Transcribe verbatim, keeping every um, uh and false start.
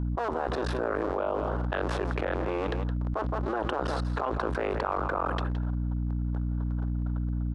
All that is very well, answered Candide, but let us cultivate our garden.